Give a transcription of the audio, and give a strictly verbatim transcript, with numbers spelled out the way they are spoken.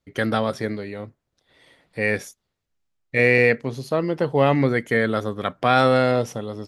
qué andaba haciendo yo. Es, eh, pues usualmente jugábamos de que las atrapadas, a las